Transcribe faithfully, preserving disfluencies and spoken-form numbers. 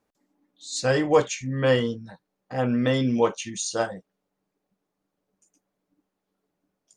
Say what you mean and mean what you say.